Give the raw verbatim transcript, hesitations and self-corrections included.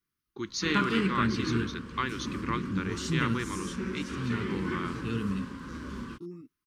Kuid see oli ka sisuliselt ainus Gibraltari hea võimalus eighty poole ajal.